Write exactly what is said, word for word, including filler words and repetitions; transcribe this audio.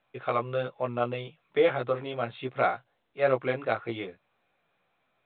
खालामनो अननानै बे हादरनि मानसिफ्रा एर'प्लेन गाखोयो।